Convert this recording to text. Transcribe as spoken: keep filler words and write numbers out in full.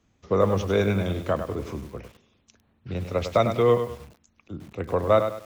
podamos ver en el campo de fútbol. Mientras tanto, recordad